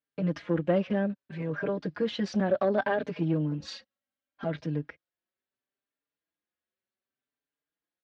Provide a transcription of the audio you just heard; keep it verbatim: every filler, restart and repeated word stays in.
In het voorbijgaan veel grote kusjes naar alle aardige jongens. Hartelijk.